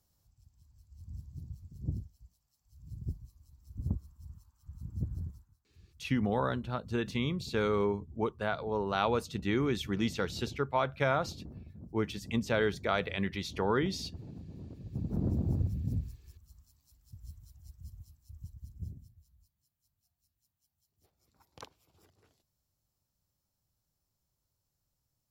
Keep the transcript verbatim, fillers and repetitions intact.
Two more on to the team. So what that will allow us to do is release our sister podcast, which is Insider's Guide to Energy Stories.